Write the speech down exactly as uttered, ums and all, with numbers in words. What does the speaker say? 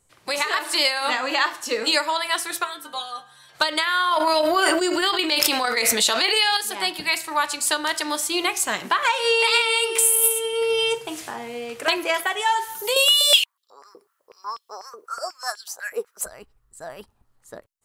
We have to. Yeah, we have to. You're holding us responsible. But now we'll, we will be making more Grace and Michelle videos. So yeah. Thank you guys for watching so much, and we'll see you next time. Bye. Thanks. Thanks, bye. Gracias. Adios. Oh, oh, oh, I'm sorry. Sorry. Sorry. Sorry.